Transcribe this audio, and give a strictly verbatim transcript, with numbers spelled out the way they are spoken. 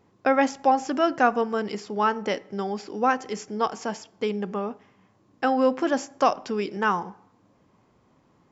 a responsible government is one that knows what is not sustainable and will put a stop to it now